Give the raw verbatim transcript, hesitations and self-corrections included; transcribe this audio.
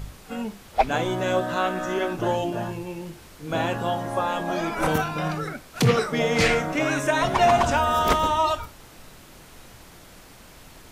ในแนวทางเที่ยงตรงแม้ท้องฟ้ามืดมนโปรดปีที่แสงเดชา